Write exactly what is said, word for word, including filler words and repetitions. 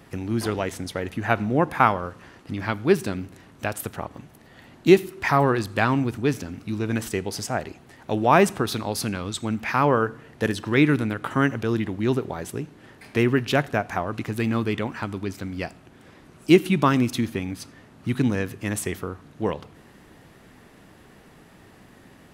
and lose their license, right? If you have more power than you have wisdom, that's the problem. If power is bound with wisdom, you live in a stable society. A wise person also knows when power that is greater than their current ability to wield it wisely, they reject that power because they know they don't have the wisdom yet. If you bind these two things, you can live in a safer world.